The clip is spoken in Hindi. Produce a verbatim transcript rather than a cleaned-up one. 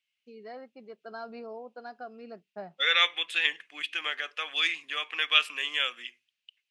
इधर कि जितना भी हो उतना कम ही लगता है। अगर आप मुझसे हिंट पूछते मैं कहता वही जो अपने पास नहीं है अभी।